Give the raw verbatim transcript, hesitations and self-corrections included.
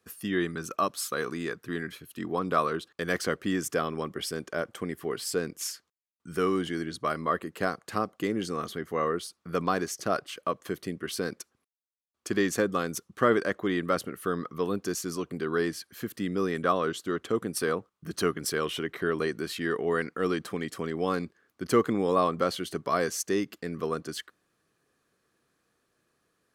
Ethereum is up slightly at three hundred fifty-one dollars, and X R P is down one percent at twenty-four cents. Those are leaders by market cap. Top gainers in the last twenty-four hours, the Midas Touch up fifteen percent. Today's headlines: private equity investment firm Valentis is looking to raise fifty million dollars through a token sale. The token sale should occur late this year or in early twenty twenty-one. The token will allow investors to buy a stake in Valentis